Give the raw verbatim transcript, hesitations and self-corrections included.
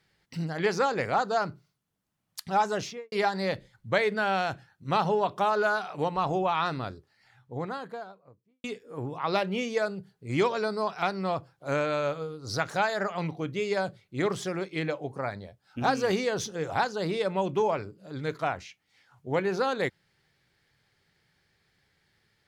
لذلك هذا هذا الشيء يعني بين ما هو قال وما هو عمل. هناك علنيا يعلن أن ذخائر عنقودية يرسل إلى أوكرانيا. هذا هي هذا هي موضوع النقاش. ولذلك